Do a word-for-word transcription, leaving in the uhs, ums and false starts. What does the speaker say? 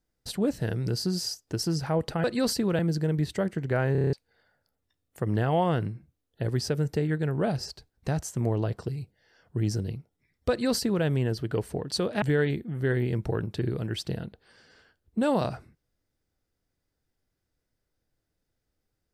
with him. This is this is how time, but you'll see what time is going to be structured, guys. From now on, every seventh day you're going to rest. That's the more likely reasoning. But you'll see what I mean as we go forward. So very, very important to understand. Noah.